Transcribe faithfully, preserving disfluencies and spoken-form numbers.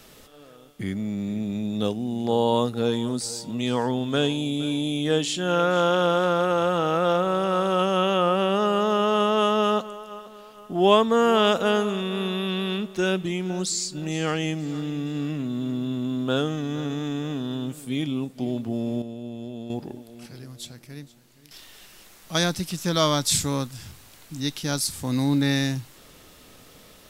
إن الله يسمع من يشاء وما أنت بمسمع من في القبور. خیلی متشکریم. آیاتی که تلاوت شد یکی از فنون